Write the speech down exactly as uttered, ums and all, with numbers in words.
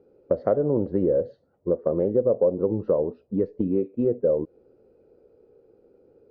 Passaren uns dies, la femella va pondre uns ous i estigué quieta el